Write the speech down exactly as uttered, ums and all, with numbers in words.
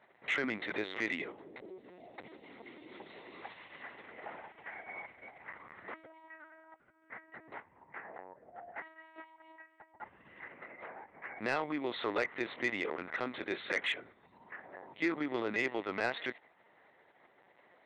Trimming to this video. Now we will select this video and come to this section. Here we will enable the master